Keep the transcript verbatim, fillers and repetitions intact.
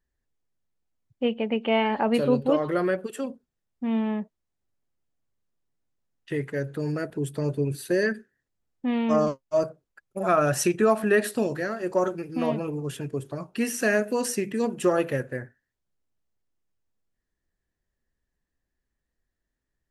ठीक है ठीक है, अभी तू चलो तो पूछ। अगला मैं पूछूं। हम्म। ठीक है, तो मैं पूछता हूँ तुमसे। हम्म। सिटी ऑफ लेक्स तो हो गया, एक और हम्म। नॉर्मल क्वेश्चन पूछता हूँ। किस शहर को सिटी ऑफ जॉय कहते हैं?